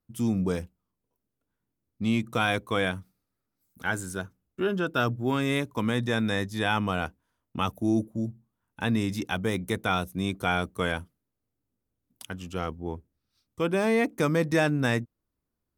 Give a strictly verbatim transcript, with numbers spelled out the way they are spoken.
otu mgbe n'ịkọ akụkọ ya. Azịza: Strange Water bụ onye kọmedian Naijiria a maara maka okwu a na-eji "abeg get out" n'ịkọ akụkọ ya. Ajụjụ abụọ: kedu onye kọmedian Naijiria